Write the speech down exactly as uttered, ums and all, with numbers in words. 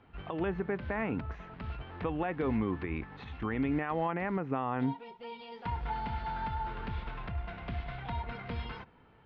Elizabeth Banks, The Lego Movie, streaming now on Amazon.